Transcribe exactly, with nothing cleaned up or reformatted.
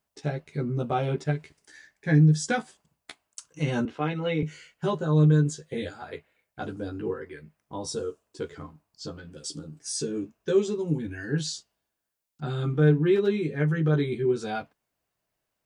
tech and the biotech kind of stuff. And finally, Health Elements A I out of Bend, Oregon, also took home some investment. So those are the winners. Um, but really, everybody who was at